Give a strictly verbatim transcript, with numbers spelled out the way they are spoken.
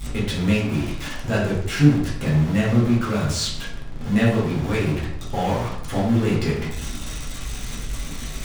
It may be that the truth can never be grasped, never be weighed or formulated.